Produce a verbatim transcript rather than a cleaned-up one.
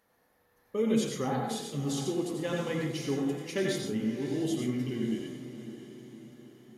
Bonus tracks and the score to the animated short "Chase Me" were also included.